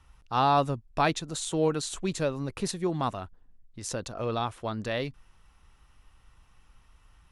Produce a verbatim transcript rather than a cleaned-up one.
"Ah, the bite of the sword is sweeter than the kiss of your mother," he said to Olaf one day.